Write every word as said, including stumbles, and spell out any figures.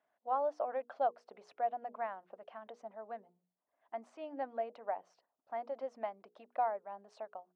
Wallace ordered cloaks to be spread on the ground for the Countess and her women, and seeing them laid to rest, planted his men to keep guard round the circle.